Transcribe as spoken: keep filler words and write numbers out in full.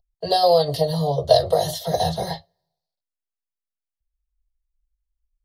No one can hold their breath forever.